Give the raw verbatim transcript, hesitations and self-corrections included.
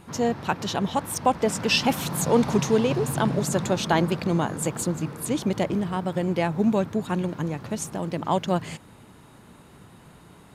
Praktisch am Hotspot des Geschäfts- und Kulturlebens am Ostertor Steinweg Nummer sechsundsiebzig mit der Inhaberin der Humboldt-Buchhandlung Anja Köster und dem Autor